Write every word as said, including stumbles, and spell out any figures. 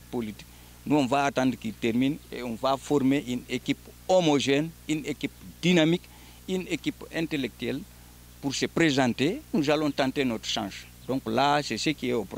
politique. Nous, on va attendre qu'il termine et on va former une équipe homogène, une équipe dynamique, une équipe intellectuelle pour se présenter. Nous allons tenter notre chance. Donc là, c'est ce qui est au